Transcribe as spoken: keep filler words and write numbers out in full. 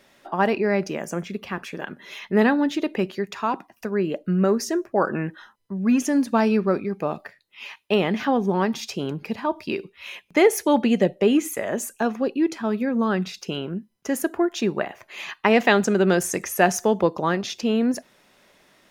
Audit your ideas. I want you to capture them. And then I want you to pick your top three most important reasons why you wrote your book and how a launch team could help you. This will be the basis of what you tell your launch team to support you with. I have found some of the most successful book launch teams